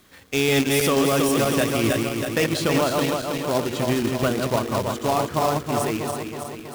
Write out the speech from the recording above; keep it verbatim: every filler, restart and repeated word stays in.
And so, like I said, thank you so much for all that you do. Playing Squad Car. Squad Car is a